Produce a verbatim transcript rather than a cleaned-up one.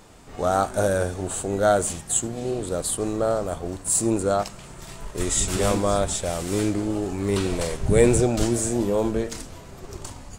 wa uh, ufungazi tsumu za sunna na hutsinza e, shinyama sha mindu minne gwenzi mbuzi nyombe